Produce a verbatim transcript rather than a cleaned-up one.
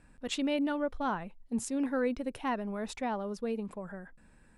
But she made no reply, and soon hurried to the cabin where Estrella was waiting for her.